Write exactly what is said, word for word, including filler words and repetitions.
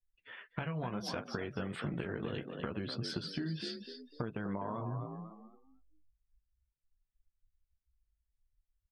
I don't want to separate them from their like brothers and sisters or their mom.